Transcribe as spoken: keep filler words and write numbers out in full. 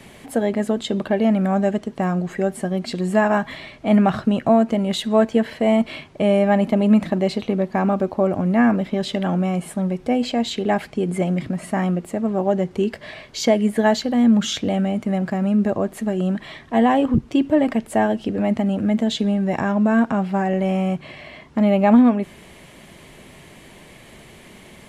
שריג הזאת שבכללי אני מאוד אוהבת את הגופיות שריג של זרה, הן מחמיאות, הן יושבות יפה, ואני תמיד מתחדשת לי בכמה בכל עונה. המחיר שלה הוא מאה עשרים ותשע, שילבתי את זה עם מכנסיים בצבע ורוד עתיק, שהגזרה שלהם מושלמת והם קיימים בעוד צבעים. עליי הוא טיפה לקצר כי באמת אני מטר שבעים וארבע, אבל אני לגמרי ממליצה.